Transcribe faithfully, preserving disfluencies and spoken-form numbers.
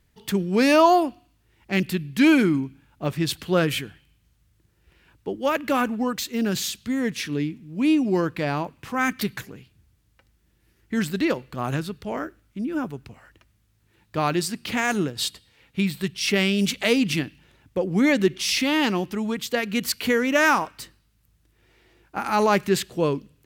to will and to do of His pleasure. But what God works in us spiritually, we work out practically. Here's the deal. God has a part and you have a part. God is the catalyst. He's the change agent. But we're the channel through which that gets carried out. I, I like this quote.